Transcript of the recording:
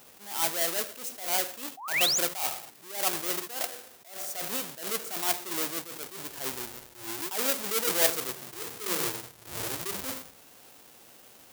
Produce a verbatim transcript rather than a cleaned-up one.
इसमें आ जाएगा किस तरह की अभद्रता बी आर अम्बेडकर और सभी दलित समाज के लोगों के प्रति दिखाई गई है। आइए वीडियो को गौर से देखें।